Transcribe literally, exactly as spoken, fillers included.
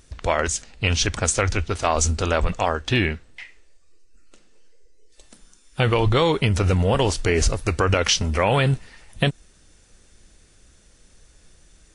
parts in Ship Constructor two thousand eleven R two. I will go into the model space of the production drawing and